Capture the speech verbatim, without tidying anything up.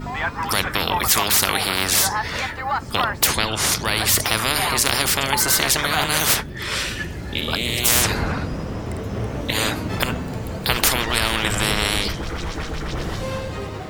Red Bull. It's also his, what, twelfth race ever? Is that how far into the season we are now? Yeah. Yeah. And, and probably only the